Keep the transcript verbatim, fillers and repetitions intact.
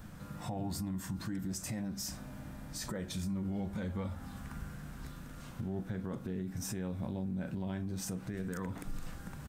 holes in them from previous tenants, scratches in the wallpaper. The wallpaper up there, you can see along that line just up there, they're all